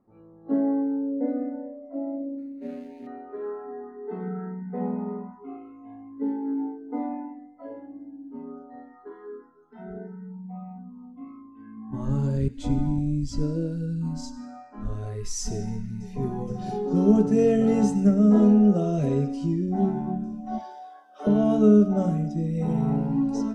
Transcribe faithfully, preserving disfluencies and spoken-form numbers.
My Jesus, my Savior, Lord, there is none like you. All of my days